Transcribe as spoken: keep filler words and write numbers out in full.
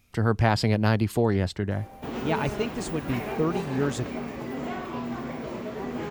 to her passing at ninety-four yesterday. Yeah, I think this would be thirty years ago.